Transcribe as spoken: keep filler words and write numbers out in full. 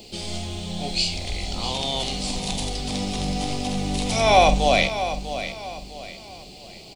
Okay, um... Oh boy. Oh boy.